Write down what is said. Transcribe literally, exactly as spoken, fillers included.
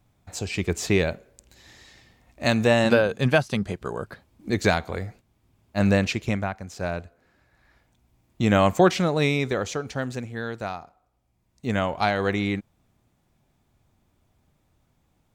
so she could see it. And then the investing paperwork. Exactly. And then she came back and said, you know, unfortunately, there are certain terms in here that, you know, I already